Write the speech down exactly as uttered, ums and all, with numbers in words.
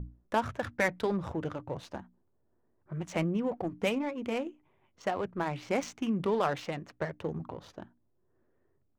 tachtig per ton goederen kosten. Maar met zijn nieuwe containeridee zou het maar zestien dollarcent per ton kosten.